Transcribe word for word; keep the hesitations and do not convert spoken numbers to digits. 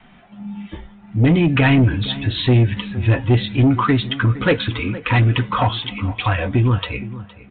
Many gamers perceived that this increased complexity came at a cost in playability.